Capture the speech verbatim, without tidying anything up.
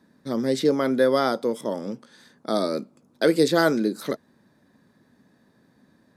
ทำให้เชื่อมั่นได้ว่าตัวของเอ่อแอปพลิเคชันหรือ